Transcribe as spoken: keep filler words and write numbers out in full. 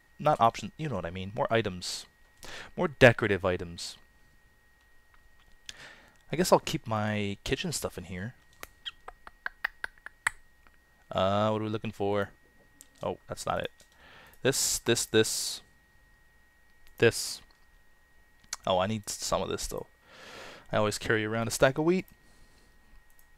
not option, you know what I mean, more items, more decorative items. I guess I'll keep my kitchen stuff in here. Uh, what are we looking for? Oh, that's not it. This, this, this, this. Oh, I need some of this though. I always carry around a stack of wheat.